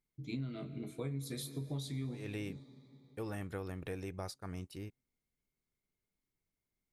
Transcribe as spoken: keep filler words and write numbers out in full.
Argentino, não, não foi? Não sei se tu conseguiu. Ele, eu lembro, eu lembro, ele basicamente